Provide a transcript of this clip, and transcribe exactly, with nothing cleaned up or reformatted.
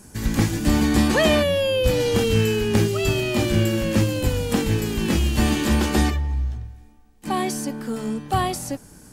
Bicycle, bicycle.